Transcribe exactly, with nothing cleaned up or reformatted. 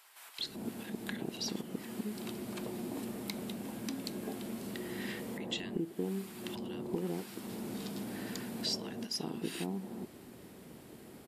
Just go back, grab this one. Reach in, pull it up, pull it up. Slide this off.